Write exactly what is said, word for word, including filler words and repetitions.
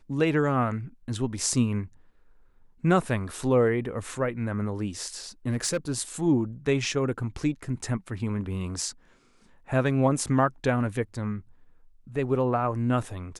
Later on, as will be seen, nothing flurried or frightened them in the least, and except as food, they showed a complete contempt for human beings. Having once marked down a victim, they would allow nothing